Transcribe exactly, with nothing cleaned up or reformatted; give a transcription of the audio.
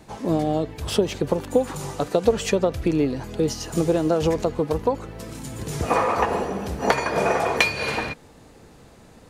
э, кусочки прутков, от которых что-то отпилили. То есть, например, даже вот такой пруток.